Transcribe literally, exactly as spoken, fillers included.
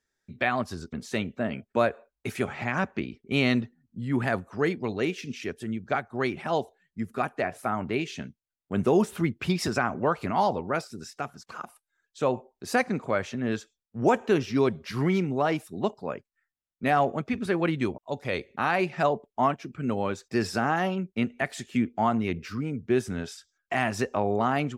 Balance is an insane thing. But if you're happy and you have great relationships and you've got great health, you've got that foundation. When those three pieces aren't working, all the rest of the stuff is tough. So the second question is, what does your dream life look like? Now, when people say, what do you do? Okay, I help entrepreneurs design and execute on their dream business as it aligns